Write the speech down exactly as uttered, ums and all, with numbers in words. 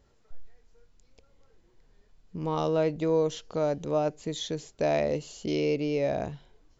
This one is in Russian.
молодежка двадцать шестая серия